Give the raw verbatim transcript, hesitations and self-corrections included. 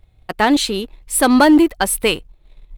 जातांशी संबंधित असते.